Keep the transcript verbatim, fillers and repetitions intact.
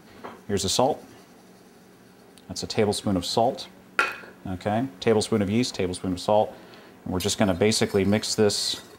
Here's the salt. That's a tablespoon of salt. Okay, tablespoon of yeast, tablespoon of salt. And we're just going to basically mix this